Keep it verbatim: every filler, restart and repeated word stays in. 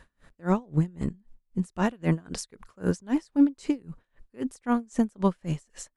They're all women, in spite of their nondescript clothes. Nice women, too. Good, strong, sensible faces.